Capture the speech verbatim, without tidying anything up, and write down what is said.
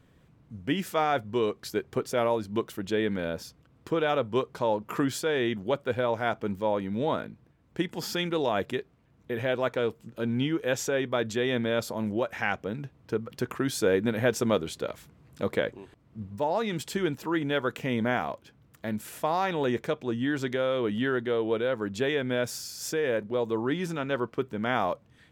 B five Books, that puts out all these books for J M S, put out a book called Crusade, What the Hell Happened, Volume one. People seemed to like it. It had like a, a new essay by J M S on what happened to, to Crusade, and then it had some other stuff. Okay. Volumes two and three never came out. And finally, a couple of years ago, a year ago, whatever, J M S said, well, the reason I never put them out